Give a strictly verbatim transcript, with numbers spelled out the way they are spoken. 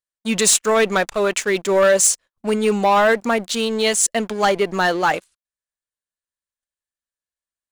You destroyed my poetry, Doris, when you marred my genius and blighted my life.